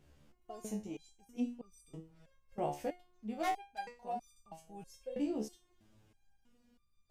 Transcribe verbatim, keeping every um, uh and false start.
percentage is equals to profit divided by cost of goods produced.